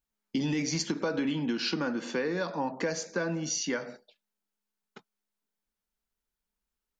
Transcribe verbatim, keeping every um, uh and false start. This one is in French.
Il n'existe pas de ligne de chemin de fer en Castagniccia.